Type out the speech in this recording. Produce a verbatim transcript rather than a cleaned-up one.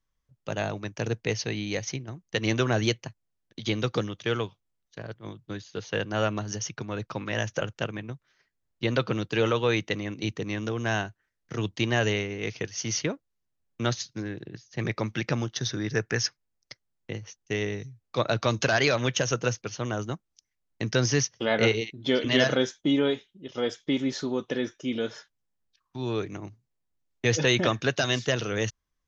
para aumentar de peso y así, ¿no? Teniendo una dieta, yendo con nutriólogo. O sea, no, no es o sea, nada más de así como de comer hasta hartarme, ¿no? Yendo con nutriólogo y teniendo, y teniendo una rutina de ejercicio, no, s- eh, se me complica mucho subir de peso. Este, co- al contrario a muchas otras personas, ¿no? Entonces, Claro, eh, yo, yo general, respiro y respiro y subo tres kilos. uy, no, yo estoy completamente al revés.